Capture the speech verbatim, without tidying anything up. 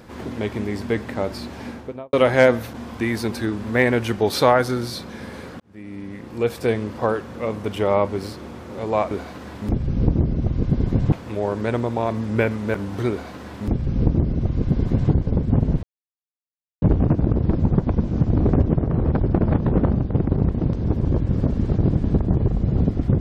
making these big cuts. But now that I have these into manageable sizes, the lifting part of the job is a lot more minimum on mem mem